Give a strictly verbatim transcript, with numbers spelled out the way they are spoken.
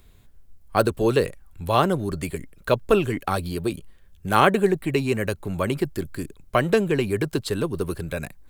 அதுபோல வான ஊர்திகள், கப்பல்கள் ஆகியவை நாடுகளுக்கிடையே நடக்கும் வணிகத்திற்கு பண்டங்களை எடுத்துச் செல்ல உதவுகின்றன.